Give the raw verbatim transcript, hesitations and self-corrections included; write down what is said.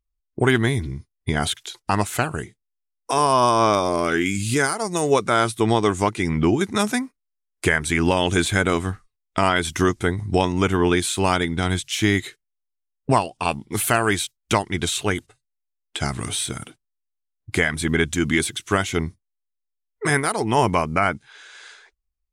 "What do you mean?" he asked. "I'm a fairy." Uh, yeah, I don't know what that has to motherfucking do with nothing. Kamsi lolled his head over, eyes drooping, one literally sliding down his cheek. "Well, um, fairies don't need to sleep," Tavros said. Kamsi made a dubious expression. "Man, I don't know about that.